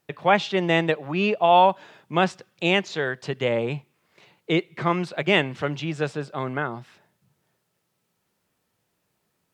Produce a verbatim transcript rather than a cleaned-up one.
The question then that we all must answer today, it comes again from Jesus' own mouth.